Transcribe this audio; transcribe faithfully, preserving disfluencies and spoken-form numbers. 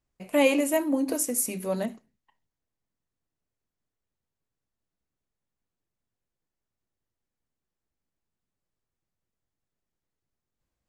Para eles é muito acessível, né?